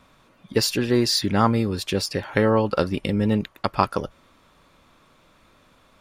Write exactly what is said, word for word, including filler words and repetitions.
Yesterday's tsunami was just a herald of the imminent apocalypse.